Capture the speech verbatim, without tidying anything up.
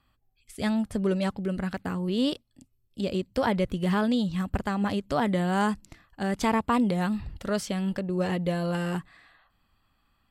yang sebelumnya aku belum pernah ketahui, yaitu ada tiga hal nih. Yang pertama itu adalah e, cara pandang, terus yang kedua adalah